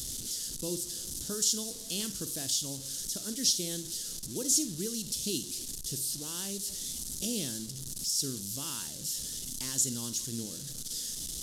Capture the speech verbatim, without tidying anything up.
both personal and professional, to understand what does it really take to thrive and survive as an entrepreneur.